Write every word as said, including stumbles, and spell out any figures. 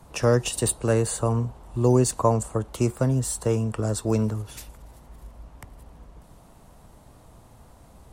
Church displays some Louis Comfort Tiffany stained glass windows.